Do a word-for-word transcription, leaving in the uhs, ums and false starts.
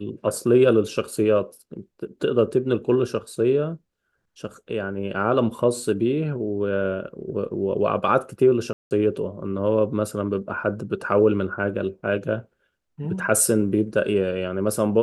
الأصلية للشخصيات. ت- تقدر تبني لكل شخصية شخ... يعني عالم خاص بيه و... و... و... وأبعاد كتير لشخصيته، إن هو مثلا بيبقى حد بتحول من حاجة لحاجة، مم. بتحسن، بيبدأ ي... يعني مثلا